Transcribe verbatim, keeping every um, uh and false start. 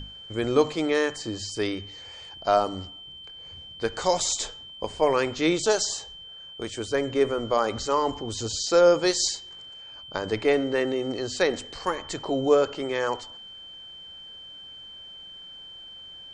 we've been looking at is the um, the cost of following Jesus, which was then given by examples of service, and again then in, in a sense practical working out